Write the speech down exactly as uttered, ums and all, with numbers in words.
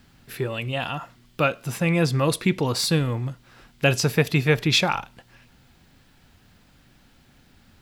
feeling, yeah. But the thing is, most people assume that it's a fifty-fifty shot.